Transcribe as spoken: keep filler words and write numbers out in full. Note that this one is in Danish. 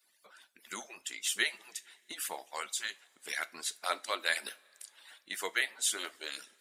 lunt i svinget i forhold til verdens andre lande. I forbindelse med